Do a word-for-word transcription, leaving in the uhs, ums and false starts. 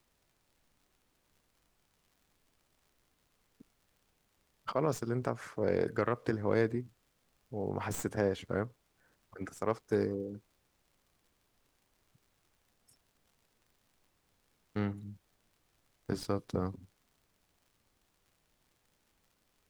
خلاص اللي انت في جربت الهواية دي وما حسيتهاش، فاهم؟ انت صرفت. مم. بالظبط اه.